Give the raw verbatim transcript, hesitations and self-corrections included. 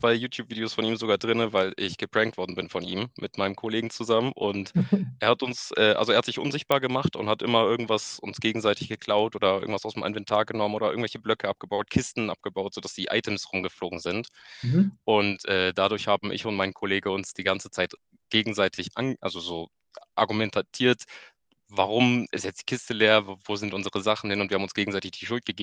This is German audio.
bei YouTube-Videos von ihm sogar drin, weil ich geprankt worden bin von ihm mit meinem Kollegen zusammen. Und er hat uns, äh, also er hat sich unsichtbar gemacht und hat immer irgendwas uns gegenseitig geklaut oder irgendwas aus dem Inventar genommen oder irgendwelche Blöcke abgebaut, Kisten abgebaut, sodass die Items rumgeflogen sind. Mhm. Und äh, dadurch haben ich und mein Kollege uns die ganze Zeit gegenseitig, an, also so argumentiert, warum ist jetzt die Kiste leer, wo sind unsere Sachen hin, und wir haben uns gegenseitig die Schuld gegeben.